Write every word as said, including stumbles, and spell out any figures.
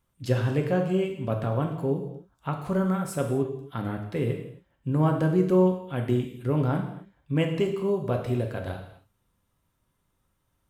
ᱡᱟᱦᱟᱸ ᱞᱮᱠᱟᱜᱮ, ᱵᱟᱛᱟᱣᱟᱱ ᱠᱚ ᱟᱠᱷᱚᱨᱟᱱᱟᱜ ᱥᱟᱹᱵᱩᱫᱽ ᱟᱱᱟᱴ ᱛᱮ ᱱᱚᱣᱟ ᱫᱟᱹᱵᱤ ᱫᱚ ᱟᱹᱰᱤ ᱨᱚᱝᱟᱱ ᱢᱮᱱᱛᱮ ᱠᱚ ᱵᱟᱹᱛᱷᱤᱞ ᱟᱠᱟᱫᱟ ᱾